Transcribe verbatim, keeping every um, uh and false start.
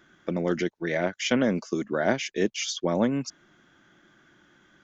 An allergic reaction include rash, itch, swelling.